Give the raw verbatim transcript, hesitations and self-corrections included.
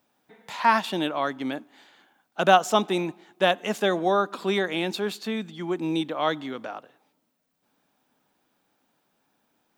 passionate argument about something that if there were clear answers to, you wouldn't need to argue about it.